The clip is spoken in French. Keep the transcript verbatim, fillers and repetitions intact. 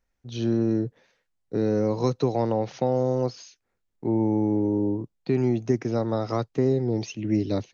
du euh, retour en enfance ou tenue d'examen raté, même si lui, il a fait